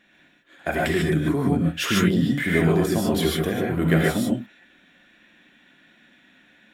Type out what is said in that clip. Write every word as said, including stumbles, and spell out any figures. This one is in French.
Avec l'aide de Côme, Chouigny put le redescendre sur terre où le garçon,